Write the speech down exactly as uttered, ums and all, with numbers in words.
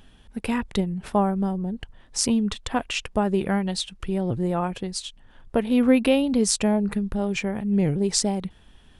The captain, for a moment, seemed touched by the earnest appeal of the artist, but he regained his stern composure and merely said,